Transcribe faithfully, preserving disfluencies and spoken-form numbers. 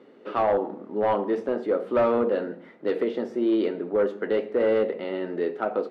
how long distance you have flowed and the efficiency and the words predicted and the type of